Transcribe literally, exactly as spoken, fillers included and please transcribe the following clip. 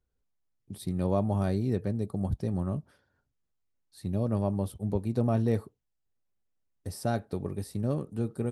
Si no vamos ahí, depende cómo estemos, ¿no? Si no, nos vamos un poquito más lejos. Exacto, porque si no, yo creo